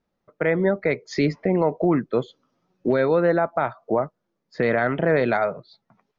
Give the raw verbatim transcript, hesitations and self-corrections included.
Premios que existen ocultos, huevo de la Pascua, serán revelados.